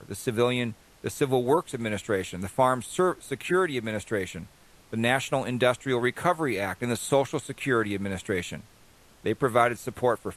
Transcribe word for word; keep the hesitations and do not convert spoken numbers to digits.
the civilian, the Civil Works Administration, the Farm Security Administration, the National Industrial Recovery Act, and the Social Security Administration. They provided support for